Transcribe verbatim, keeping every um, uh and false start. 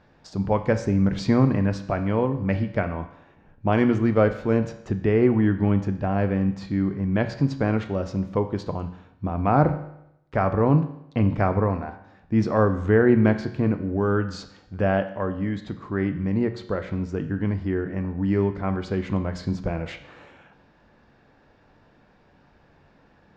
It's a podcast de inmersión en español mexicano. My name is Levi Flint. Today we are going to dive into a Mexican Spanish lesson focused on mamar, cabrón, and cabrona. These are very Mexican words that are used to create many expressions that you're going to hear in real conversational Mexican Spanish.